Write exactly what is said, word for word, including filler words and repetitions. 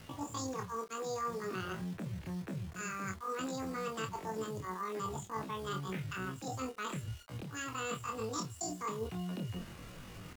Ito sa inyo kung ano yung mga uh, kung ano yung mga natutunan ko or na-discover natin sa season pass para sa ano, next season